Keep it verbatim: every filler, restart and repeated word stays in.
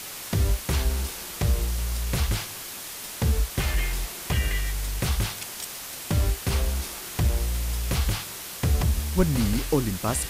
วันนี้โอลิมปัส